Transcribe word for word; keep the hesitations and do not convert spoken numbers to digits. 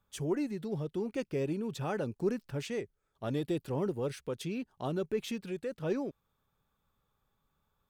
છોડી દીધું હતું કે કેરીનું ઝાડ અંકુરિત થશે અને તે ત્રણ વર્ષ પછી અનપેક્ષિત રીતે થયું.